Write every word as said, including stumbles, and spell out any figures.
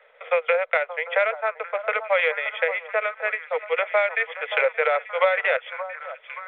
صلح قزوین کرد حد فاصل پایانه شهید کلانتری توپور فردیس به صورت رفت و برگشت.